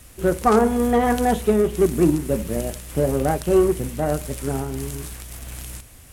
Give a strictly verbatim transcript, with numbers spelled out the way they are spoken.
For fun, and I scarcely breathed a breath till I came to Bucket Run.